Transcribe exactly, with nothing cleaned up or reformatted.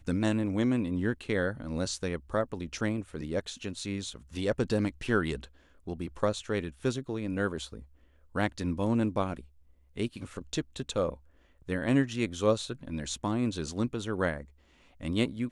The men and women in your care, unless they have properly trained for the exigencies of the epidemic period, will be prostrated physically and nervously, racked in bone and body, aching from tip to toe, their energy exhausted and their spines as limp as a rag. And yet you